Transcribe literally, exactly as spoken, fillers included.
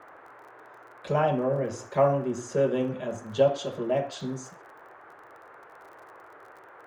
Clymer is currently serving as Judge of Elections